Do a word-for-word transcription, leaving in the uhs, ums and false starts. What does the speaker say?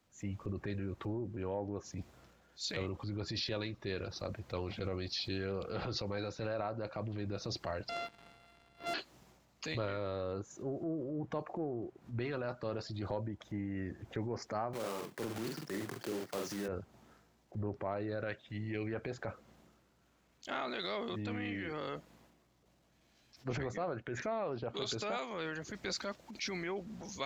assim, quando tem no YouTube ou algo assim. Sim. Então eu não consigo assistir ela inteira, sabe? Então geralmente eu, eu sou mais acelerado e acabo vendo essas partes. Sim. Mas um, um, um tópico bem aleatório assim, de hobby que, que eu gostava por muito tempo que eu fazia com meu pai era que eu ia pescar. Ah, legal, eu e... também já... Você Cheguei. gostava de pescar? Ou já foi Gostava, pescar? Eu já fui pescar com o tio meu